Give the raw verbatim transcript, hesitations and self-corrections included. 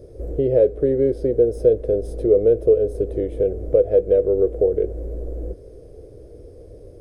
He had previously been sentenced to a mental institution but had never reported.